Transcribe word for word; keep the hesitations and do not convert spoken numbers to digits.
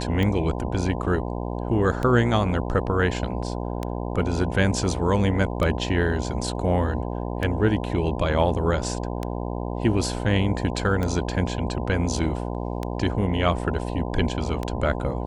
to mingle with the busy group, who were hurrying on their preparations, but his advances were only met by jeers and scorn, and ridiculed by all the rest. He was fain to turn his attention to Ben Zoof, to whom he offered a few pinches of tobacco.